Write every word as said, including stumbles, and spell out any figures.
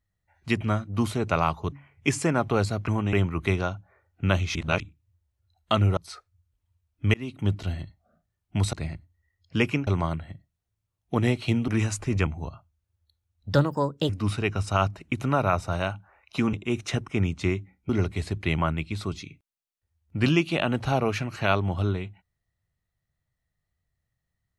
جتنا دوسرے طلاق ہوتے. اس سے نہ تو ایسا پریم رکے گا نہ ہی شیدائی. انورات میری ایک متر ہیں، مسلمان ہیں لیکن مسلمان ہیں. انہیں ایک ہندو گرہستھی جم ہوا. دونوں کو ایک دوسرے کا ساتھ اتنا راس آیا کہ انہیں ایک چھت کے نیچے دو لڑکے سے پریم آنے کی سوچی. دلی کے انتھا روشن خیال محلے